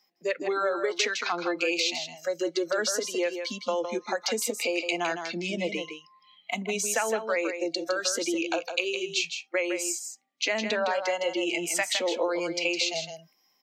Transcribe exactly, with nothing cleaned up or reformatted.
that we're a richer congregation for the diversity of people who participate in our community, and we celebrate the diversity of age, race, gender identity, and sexual orientation.